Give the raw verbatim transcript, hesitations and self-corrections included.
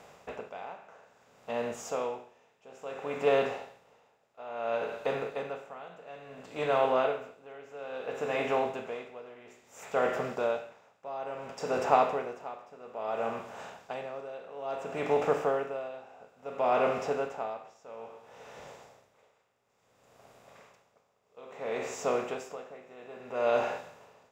at the back. And so just like we did uh, in, in the front, and you know, a lot of, there's a, it's an age-old debate whether you start from the bottom to the top or the top to the bottom. I know that lots of people prefer the, the bottom to the top, so. Okay, so just like I did in the